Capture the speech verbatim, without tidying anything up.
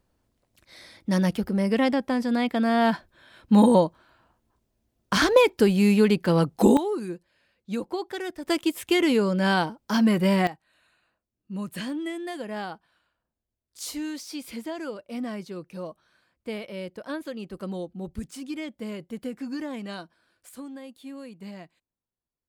ななきょくめぐらいだったんじゃないかな。もう雨というよりかは豪雨、横から叩きつけるような雨で、もう残念ながら中止せざるを得ない状況で、えーと、アンソニーとかももうブチギレて出てくぐらいな、そんな勢いで